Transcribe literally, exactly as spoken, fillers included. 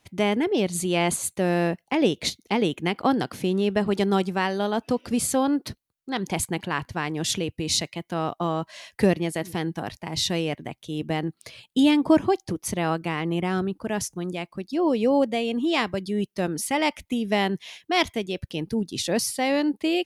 de nem érzi ezt elég, elégnek annak fényébe, hogy a nagyvállalatok viszont nem tesznek látványos lépéseket a, a környezet fenntartása érdekében. Ilyenkor hogy tudsz reagálni rá, amikor azt mondják, hogy jó, jó, de én hiába gyűjtöm szelektíven, mert egyébként úgyis összeönték,